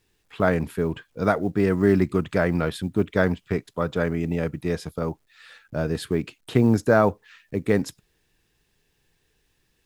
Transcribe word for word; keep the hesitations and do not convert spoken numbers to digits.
playing field. That will be a really good game, though. Some good games picked by Jamie in the O B D S F L uh, this week. Kingsdale against